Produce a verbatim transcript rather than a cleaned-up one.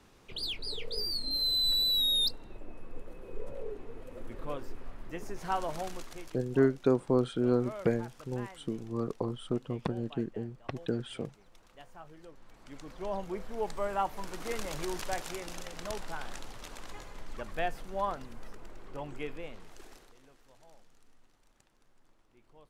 Because this is how the home of Katie Indeed, the first real banknotes were also dominated in Peterson. That's how he looked. You could throw him. We threw a bird out from Virginia. He was back here in, in no time. The best ones don't give in. They look for home. Because